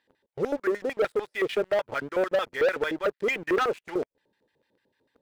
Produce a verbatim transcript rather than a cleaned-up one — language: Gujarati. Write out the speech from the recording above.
હું બિલ્ડિંગ એસોસિએશનના ભંડોળના ગેરવહીવટથી નિરાશ છું.